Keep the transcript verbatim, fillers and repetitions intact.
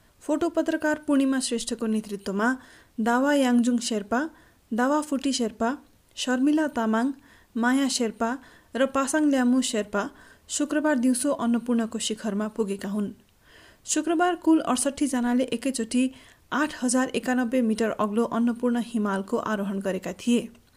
Photo पत्रकार पूर्णिमा श्रेष्ठको नेतृत्वमा दावा याङजुङ शेर्पा, दावा फुटी शेर्पा, शर्मिला तामाङ, माया शेर्पा र पासाङ ल्यामु शेर्पा शुक्रबार दिउँसो अन्नपूर्णको शिखरमा पुगेका हुन्। शुक्रबार कुल अडसठी जनाले एकैचोटि आठ हजार एकानब्बे मिटर अग्लो अन्नपूर्ण हिमालको आरोहण गरेका थिए।